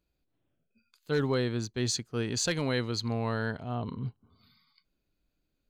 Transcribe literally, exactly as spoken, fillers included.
third wave is basically, the second wave was more um,